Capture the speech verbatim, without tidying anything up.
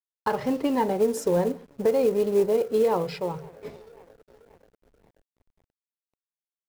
Argentinan egin zuen bere ibilbide ia osoa.